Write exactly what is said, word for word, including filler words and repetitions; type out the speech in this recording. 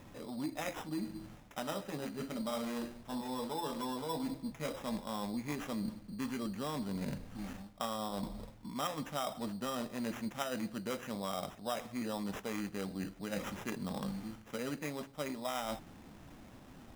we actually, another thing that's different about it is from Lower Lower, Lower Lower, we, we kept some, um, we hid some digital drums in there. Mm-hmm. um, Mountaintop was done in its entirety production-wise right here on the stage that we're, we're actually sitting on. Mm-hmm. So everything was played live.